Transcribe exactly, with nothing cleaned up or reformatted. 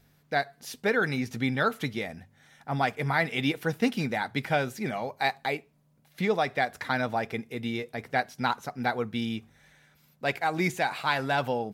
that spitter needs to be nerfed again. I'm like, am I an idiot for thinking that? Because, you know, I, I feel like that's kind of like an idiot. Like, that's not something that would be, like, at least at high level,